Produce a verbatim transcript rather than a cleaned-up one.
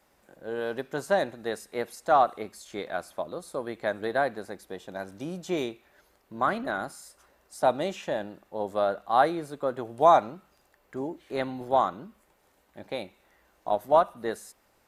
uh, represent this f star x j as follows. So, we can rewrite this expression as d j minus summation over I is equal to one to m one, okay, of what this